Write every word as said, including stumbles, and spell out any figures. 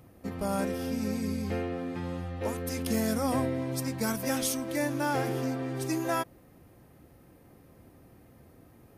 Υπάρχει ό,τι καιρό στην καρδιά σου και να έχει στην